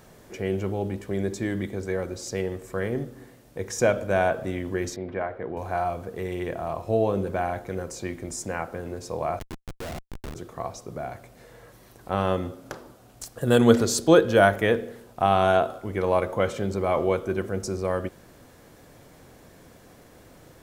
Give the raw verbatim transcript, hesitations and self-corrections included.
changeable between the two because they are the same frame, except that the racing jacket will have a uh, hole in the back, and that's so you can snap in this elastic across the back. Um, and then with a split jacket, uh, we get a lot of questions about what the differences are.